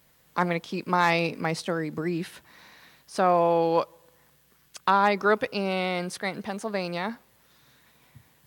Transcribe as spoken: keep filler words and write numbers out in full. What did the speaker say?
I'm going to keep my, my story brief. So I grew up in Scranton, Pennsylvania.